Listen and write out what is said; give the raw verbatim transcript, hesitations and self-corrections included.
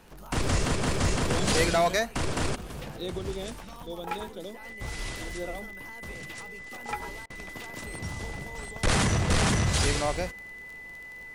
एक डाउन है, एक गोली गए, दो बंदे, चलो दे रहा हूं। एक नॉक है,